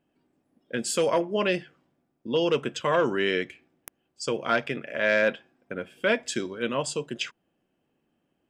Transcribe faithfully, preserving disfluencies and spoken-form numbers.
And so I want to load up Guitar Rig so I can add an effect to it and also control